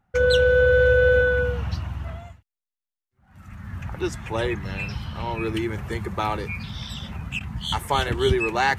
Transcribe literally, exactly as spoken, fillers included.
I just play, man. I don't really even think about it. I find it really relaxing.